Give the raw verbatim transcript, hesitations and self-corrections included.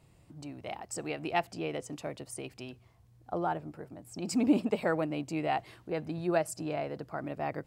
do that. So we have the F D A that's in charge of safety. A lot of improvements need to be made there when they do that. We have the U S D A, the Department of Agriculture.